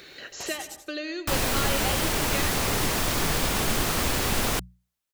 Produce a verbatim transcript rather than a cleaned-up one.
Set blue with I A again.